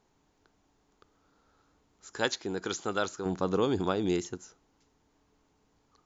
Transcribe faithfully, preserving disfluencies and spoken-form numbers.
скачки на краснодарском ипподроме май месяц